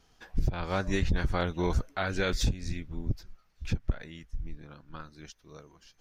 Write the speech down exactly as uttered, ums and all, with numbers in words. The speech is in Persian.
فقط یک نفر گفت: "عجب چیزی بود که بعید می دونم منظورش دلار باشه."